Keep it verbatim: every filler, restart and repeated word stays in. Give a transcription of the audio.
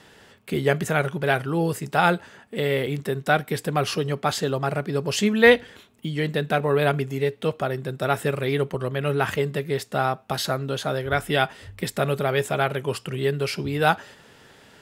que ya empiezan a recuperar luz y tal, eh, intentar que este mal sueño pase lo más rápido posible y yo intentar volver a mis directos para intentar hacer reír, o por lo menos la gente que está pasando esa desgracia, que están otra vez ahora reconstruyendo su vida,